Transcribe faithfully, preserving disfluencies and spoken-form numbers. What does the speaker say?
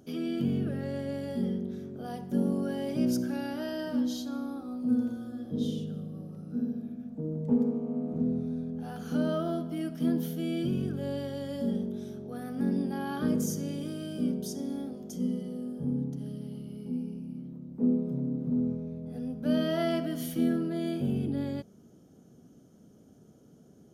Like the waves crash on the shore. I hope you can feel it when the night seeps into day. And babe, if you mean it.